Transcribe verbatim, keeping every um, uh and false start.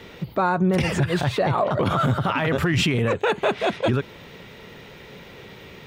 five minutes in the shower. I appreciate it. You look